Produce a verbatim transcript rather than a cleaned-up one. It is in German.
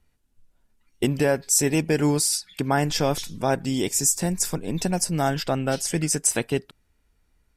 In der Cereberus-Gemeinschaft war die Existenz von internationalen Standards für diese Zwecke